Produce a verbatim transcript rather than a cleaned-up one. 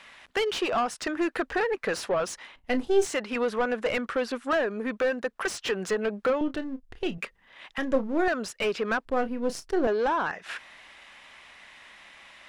Then she asked him who Copernicus was, and he said he was one of the emperors of Rome who burned the Christians in a golden pig, and the worms ate him up while he was still alive.